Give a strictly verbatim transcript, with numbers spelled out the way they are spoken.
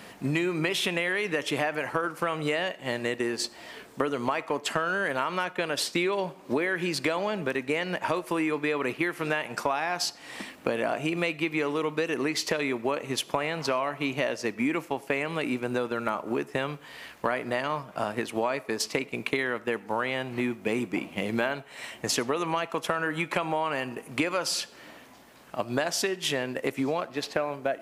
new missionary that you haven't heard from yet, and it is Brother Michael Turner, and I'm not going to steal where he's going, but again, hopefully you'll be able to hear from that in class. But uh, he may give you a little bit, at least tell you what his plans are. He has a beautiful family, even though they're not with him right now. Uh, his wife is taking care of their brand new baby. Amen. And so, Brother Michael Turner, you come on and give us a message, and if you want, just tell them about